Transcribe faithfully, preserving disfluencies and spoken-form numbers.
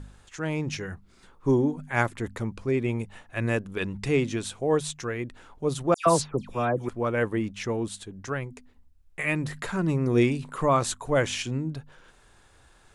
stranger, who, after completing an advantageous horse trade, was well supplied with whatever he chose to drink, and cunningly cross-questioned